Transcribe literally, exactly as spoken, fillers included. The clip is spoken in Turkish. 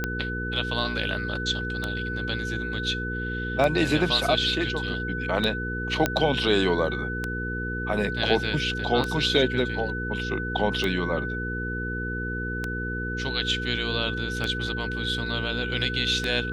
falan da elendi Şampiyonlar Ligi'nde. Ben izledim maçı. Ben de izledim. Abi şey çok kötüydü. Yani çok kontra yiyorlardı. Hani evet, korkunç evet, korkunç şekilde kontra, kontra yiyorlardı. Çok açık veriyorlardı. Saçma sapan pozisyonlar verdiler. Öne geçtiler.